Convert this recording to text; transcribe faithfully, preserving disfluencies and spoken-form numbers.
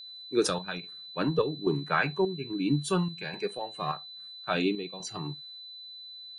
呢個就係揾到緩解供應鏈樽頸嘅方法，喺美國尋